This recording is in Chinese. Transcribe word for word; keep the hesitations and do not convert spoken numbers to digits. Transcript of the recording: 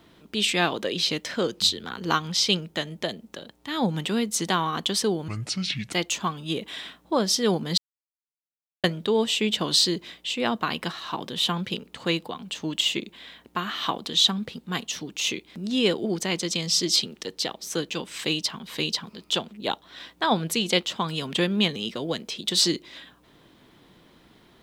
必须要有的一些特质嘛，狼性等等的。当然我们就会知道啊，就是我们自己在创业，或者是我们很多需求是需要把一个好的商品推广出去，把好的商品卖出去，业务在这件事情的角色就非常非常的重要。那我们自己在创业，我们就会面临一个问题，就是